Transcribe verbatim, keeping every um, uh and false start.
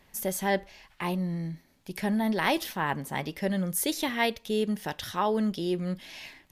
Deshalb ein, die können ein Leitfaden sein, die können uns Sicherheit geben, Vertrauen geben,